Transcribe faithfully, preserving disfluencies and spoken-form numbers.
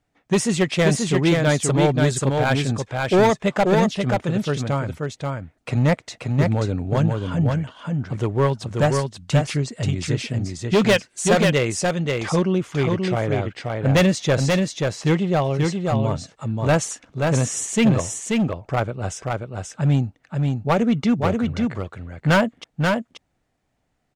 This is your chance this is to your reignite chance some, to old musical, some old musical passions, or pick up or an instrument, up an for, the instrument for the first time. Connect, connect with more than one hundred of the world's of the best world's teachers and musicians. And musicians. You'll get seven You'll get days, seven days, totally free totally to try free it out. To try it and out. then it's just, and then it's just thirty dollars, thirty dollars a month, less, less than a single, than a single private lesson. Private lesson. I mean, I mean, why do we do? Why do we do broken record? Not, not.